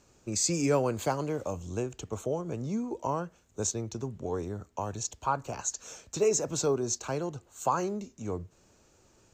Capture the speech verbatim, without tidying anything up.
He's C E O and founder of Live to Perform, and you are listening to the Warrior Artist Podcast. Today's episode is titled Find Your